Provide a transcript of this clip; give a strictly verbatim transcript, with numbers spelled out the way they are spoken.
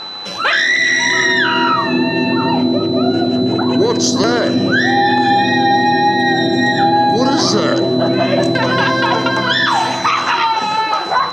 What's that? What is that?